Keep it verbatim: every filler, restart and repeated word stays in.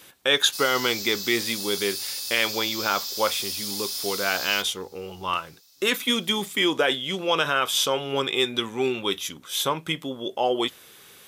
Experiment, get busy with it, and when you have questions, you look for that answer online. If you do feel that you want to have someone in the room with you, some people will always